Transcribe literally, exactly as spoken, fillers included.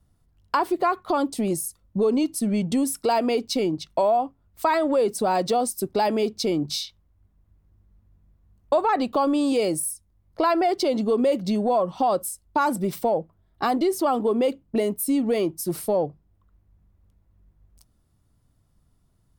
African countries go need to reduce climate change or find way to adjust to climate change. Over the coming years, climate change go make the world hot pass before, and this one go make plenty rain to fall.